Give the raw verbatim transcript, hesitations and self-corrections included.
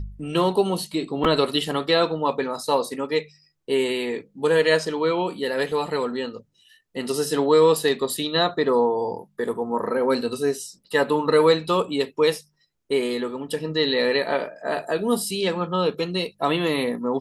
no como, si que- como una tortilla, no queda como apelmazado, sino que eh, vos le agregás el huevo y a la vez lo vas revolviendo. Entonces el huevo se cocina, pero, pero como revuelto. Entonces queda todo un revuelto y después eh, lo que mucha gente le agrega, a- a- algunos sí, algunos no, depende. A mí me, me